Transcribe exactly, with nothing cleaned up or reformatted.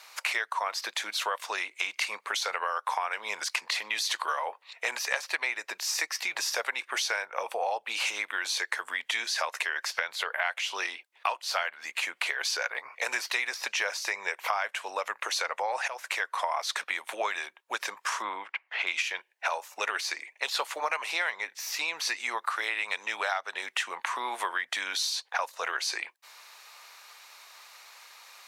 Healthcare constitutes roughly eighteen percent of our economy, and this continues to grow. And it's estimated that sixty to seventy percent of all behaviors that could reduce healthcare expense are actually outside of the acute care setting. And this data is suggesting that five to eleven percent of all healthcare costs could be avoided with improved patient health literacy. And so from what I'm hearing, it seems that you are creating a new avenue to improve or reduce health literacy.